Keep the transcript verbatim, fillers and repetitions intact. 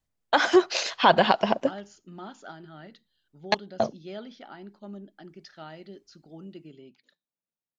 好的，好的，好的。Als Maßeinheit wurde das jährliche Einkommen an Getreide zugrunde gelegt.